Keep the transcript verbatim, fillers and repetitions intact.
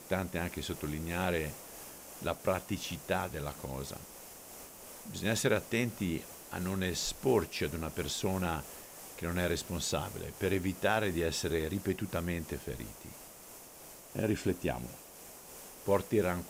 importante anche sottolineare la praticità della cosa. Bisogna essere attenti a non esporci ad una persona che non è responsabile, per evitare di essere ripetutamente feriti. E riflettiamo. Porti rancore